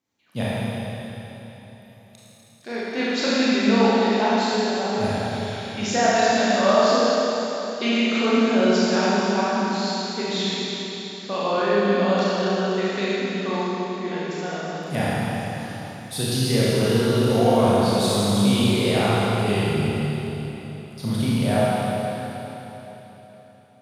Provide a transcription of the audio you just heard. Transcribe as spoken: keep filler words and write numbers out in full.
Ja. Øh, det så ville vi nå et langt stykke ad vejen. Ja. Især hvis man også ikke kun havde sit eget forretningshensyn for øje, men også havde effekten på de registrerede. Ja. Så de der brede overvejelser, som måske ikke er, øh, som måske ikke er